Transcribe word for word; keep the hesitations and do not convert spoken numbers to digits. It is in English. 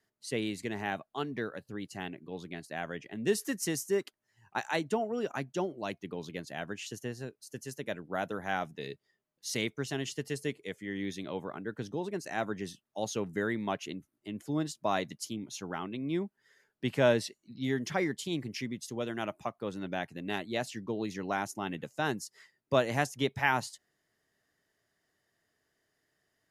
say he's going to have under a three ten goals against average. And this statistic, I, I don't really, I don't like the goals against average statistic. statistic. I'd rather have the save percentage statistic if you're using over under, because goals against average is also very much in, influenced by the team surrounding you, because your entire team contributes to whether or not a puck goes in the back of the net. Yes, your goalie's your last line of defense, but it has to get past